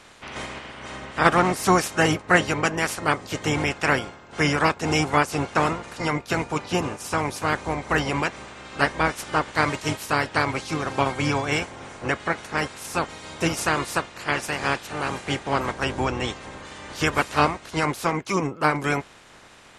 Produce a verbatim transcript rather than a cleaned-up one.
អរុនសួស្តីប្រិយមិត្តអ្នកស្ដាប់ជាទីមេត្រីពីរដ្ឋធានី Washington ខ្ញុំជឹងពូជិនសូមស្វាគមន៍ប្រិយមិត្តដែលបានស្ដាប់កម្មវិធីផ្សាយតាមវិទ្យុរបស់ វី អូ អេ នៅព្រឹកថ្ងៃសុក្រទីសាមសិបខែសីហាឆ្នាំពីរពាន់ម្ភៃបួននេះជាបឋមខ្ញុំសូមជូនដើមរឿង